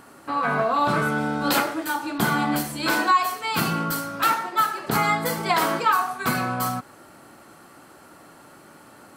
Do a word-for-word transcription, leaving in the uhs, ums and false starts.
Well, open up your mind and see like me. Open up your plans and then you're free.